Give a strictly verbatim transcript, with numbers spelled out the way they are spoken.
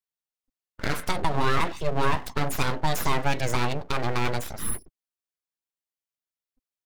After the war, he worked on sample server design and analysis.